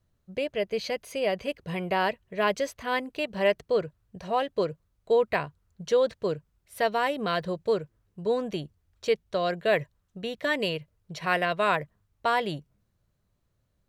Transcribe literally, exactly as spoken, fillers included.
बे प्रतिशत से अधिक भंडार राजस्थान के भरतपुर, धौलपुर, कोटा, जोधपुर, सवाई माधोपुर, बूंदी, चित्तौड़गढ़, बीकानेर, झालावाड़, पाली